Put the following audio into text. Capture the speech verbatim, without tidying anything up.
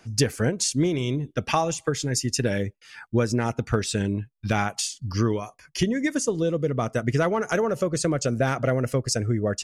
different, meaning the polished person I see today was not the person that grew up. Can you give us a little bit about that? Because I want I don't want to focus so much on that, but I want to focus on who you are today.